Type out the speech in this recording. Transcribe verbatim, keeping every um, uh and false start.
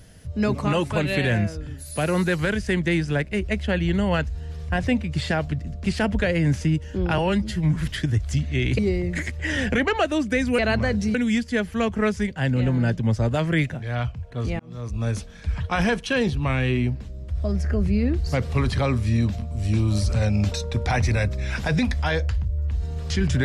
no confidence. no confidence. But on the very same day, it's like, hey, actually, you know what? I think Kishapuka A N C, mm. I want to move to the D A. Yes. Remember those days when, when we used to have floor crossing? I know, yeah. no, South Africa. Yeah, that was, yeah. that was nice. I have changed my political views. My political view views and the party that I think I till today.